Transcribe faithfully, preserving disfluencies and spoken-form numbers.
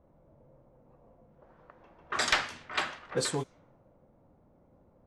This will